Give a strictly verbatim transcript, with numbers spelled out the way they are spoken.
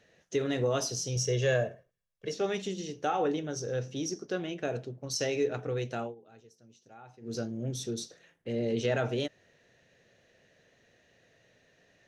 ter um negócio assim, seja principalmente digital ali, mas uh, físico também, cara, tu consegue aproveitar o- a gestão de tráfego, os anúncios, eh, gera venda